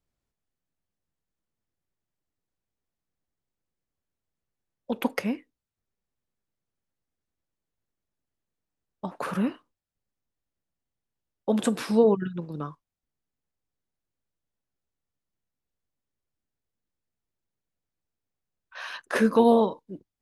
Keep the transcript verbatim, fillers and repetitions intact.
어떻게? 아, 그래? 엄청 부어오르는구나. 그거